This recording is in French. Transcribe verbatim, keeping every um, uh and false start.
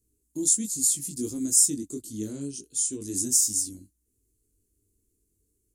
Ensuite, il suffit de ramasser les coquillages sur les incisions.